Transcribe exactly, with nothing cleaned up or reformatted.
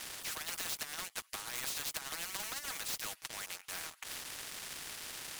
trend is down, the bias is down, and momentum is still pointing down.